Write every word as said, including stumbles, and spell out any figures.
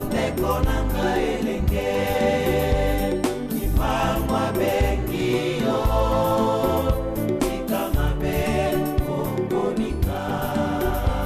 Nekonanga elenge Nipangwa bengio Nikama be Kokonika